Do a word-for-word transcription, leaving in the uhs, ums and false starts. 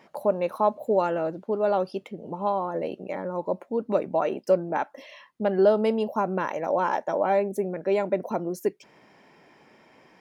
คนในครอบครัว เราจะพูดว่าเราคิดถึงพ่อ อะไรอย่างเงี้ย เราก็พูดบ่อย ๆ จนแบบมันเริ่มไม่มีความหมายแล้วอะ แต่ว่าจริง ๆ มันก็ยังเป็นความรู้สึก